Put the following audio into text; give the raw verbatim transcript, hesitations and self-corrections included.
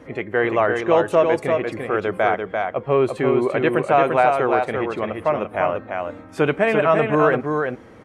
You can take very take large sculpts up, it's going to hit you further back, back, opposed to a different style glassware where it's going to hit you on the front of the pallet. So depending on the brewer and